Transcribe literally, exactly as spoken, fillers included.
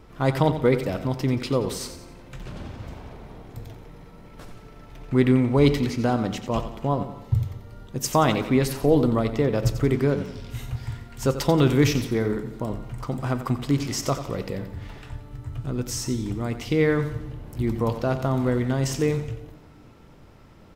I can't break that, not even close. We're doing way too little damage, but, well, it's fine. If we just hold them right there, that's pretty good. It's a ton of divisions we are, well, com have completely stuck right there. Uh, let's see, right here, you brought that down very nicely.